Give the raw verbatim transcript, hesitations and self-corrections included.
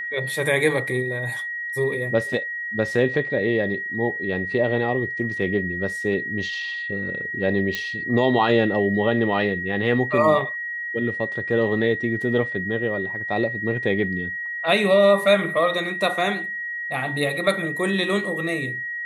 مش هتعجبك الذوق يعني. بس بس هي الفكره ايه يعني، مو يعني في اغاني عربي كتير بتعجبني، بس مش يعني مش نوع معين او مغني معين يعني. هي ممكن اه كل فتره كده اغنيه تيجي تضرب في دماغي ولا حاجه تعلق في دماغي تعجبني يعني. ايوه، فاهم الحوار ده ان انت فاهم، يعني بيعجبك من كل لون اغنيه.